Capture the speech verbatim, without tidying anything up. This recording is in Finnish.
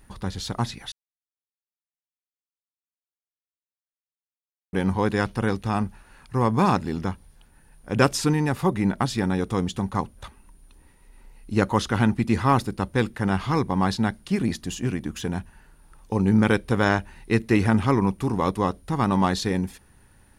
kohtaisessa asiassa. Hoitajattariltaan Roa Wadlilta Datsunin ja Foggin asianajotoimiston kautta. Ja koska hän piti haastetta pelkkänä halpamaisena kiristysyrityksenä, on ymmärrettävää, ettei hän halunnut turvautua tavanomaiseen